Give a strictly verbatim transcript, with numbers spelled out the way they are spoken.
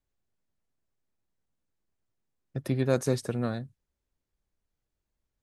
Atividades extra, não é?